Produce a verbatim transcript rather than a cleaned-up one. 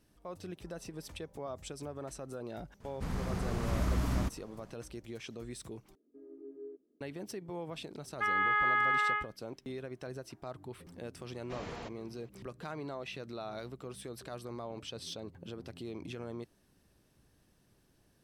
Od likwidacji Wysp Ciepła przez nowe nasadzenia po wprowadzenie edukacji obywatelskiej w środowisku. Najwięcej było właśnie nasadzeń, było ponad dwadzieścia procent i rewitalizacji parków, e, tworzenia nowych pomiędzy blokami na osiedlach, wykorzystując każdą małą przestrzeń, żeby takie zielone miejsce